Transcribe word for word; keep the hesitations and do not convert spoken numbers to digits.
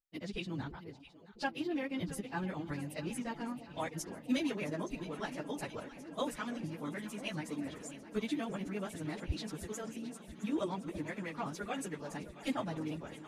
an educational nonprofit. Shop Asian American and Pacific Islander-owned brands at Macy's dot com or in store. You may be aware that most people who are Black have O-type blood. O is commonly used for emergencies and life-saving measures. But did you know one in three of us is a match for patients with sickle cell disease? You, along with the American Red Cross, regardless of your blood type, can help by donating blood.